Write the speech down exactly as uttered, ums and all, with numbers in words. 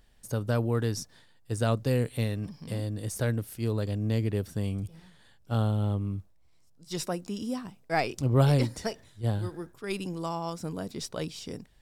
stuff. That word is is out there, and mm-hmm. and it's starting to feel like a negative thing. Yeah. Um, just like D E I, right? Right. Like yeah. We're, we're creating laws and legislation